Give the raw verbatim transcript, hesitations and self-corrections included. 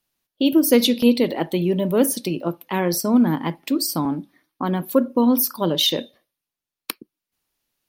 He was educated at the University of Arizona at Tucson on a football scholarship.